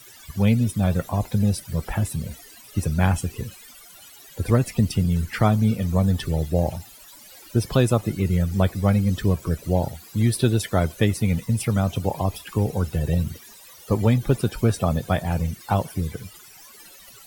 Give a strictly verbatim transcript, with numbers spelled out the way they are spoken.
Dwayne is neither optimist nor pessimist. He's a masochist. The threats continue, try me and run into a wall. This plays off the idiom like running into a brick wall, used to describe facing an insurmountable obstacle or dead end. But Wayne puts a twist on it by adding outfielder.